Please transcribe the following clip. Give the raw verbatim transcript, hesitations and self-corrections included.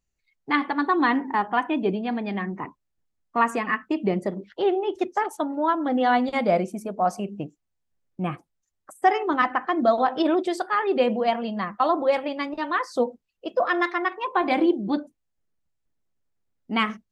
Nah, teman-teman, kelasnya jadinya menyenangkan. Kelas yang aktif dan seru. Ini kita semua menilainya dari sisi positif. Nah, sering mengatakan bahwa, ih lucu sekali deh Bu Erlina. Kalau Bu Erlinanya masuk, itu anak-anaknya pada ribut. Nah,